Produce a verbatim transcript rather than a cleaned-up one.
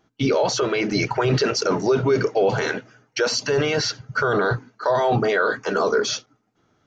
He also made the acquaintance of Ludwig Uhland, Justinus Kerner, Karl Mayr and others.